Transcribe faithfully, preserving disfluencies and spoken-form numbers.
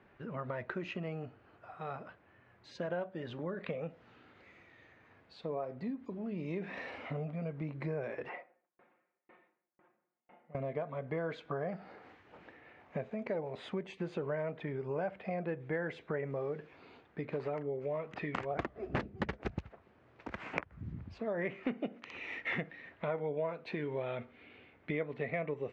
or my cushioning uh, setup is working. So I do believe I'm going to be good. And I got my bear spray. I think I will switch this around to left-handed bear spray mode because I will want to, uh, sorry, I will want to uh, be able to handle the